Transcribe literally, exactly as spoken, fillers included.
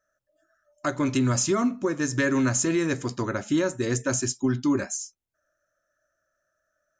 A continuación puedes ver una serie de fotografías de estas esculturas.